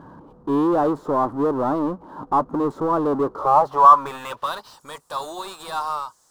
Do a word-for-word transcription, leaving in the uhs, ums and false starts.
ए आई software राहें अपने सुआलें दे खास जवाब मिलने पर मैं टऊ होई गया हा।